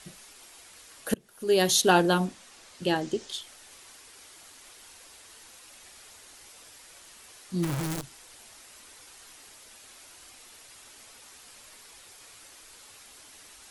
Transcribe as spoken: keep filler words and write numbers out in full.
kırklı yaşlardan geldik. Hı hı.